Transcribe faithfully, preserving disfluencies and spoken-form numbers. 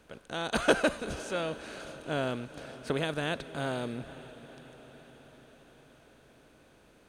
Uh, so, um, so we have that. Um,